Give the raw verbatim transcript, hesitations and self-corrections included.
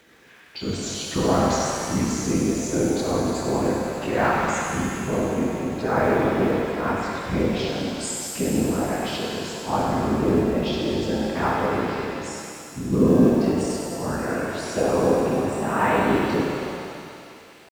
Just strikes these things sometimes one of gas before you can diarrhea, constipation, skin rashes, autoimmune issues and allergies, mood disorder, so anxiety,